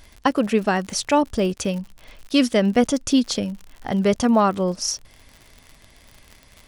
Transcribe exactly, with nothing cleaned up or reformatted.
I could revive the straw plating, give them better teaching and better models.